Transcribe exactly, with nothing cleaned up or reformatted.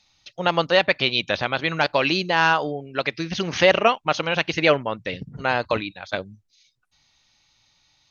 Una montaña pequeñita, o sea, más bien una colina, un, lo que tú dices un cerro, más o menos aquí sería un monte, una colina, o sea, un-